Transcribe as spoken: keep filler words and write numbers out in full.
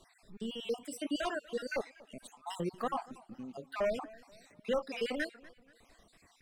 Y este señor, que es un médico, un doctor, vio que era